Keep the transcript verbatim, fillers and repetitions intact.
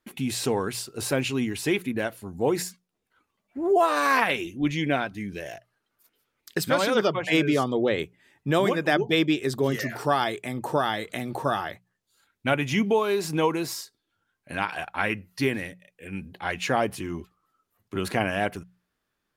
source, essentially your safety net for voice. Why would you not do that? Especially with a baby is, on the way, knowing what, that that what, baby is going yeah. to cry and cry and cry. Now, did you boys notice? And I, I didn't, and I tried to, but it was kind of after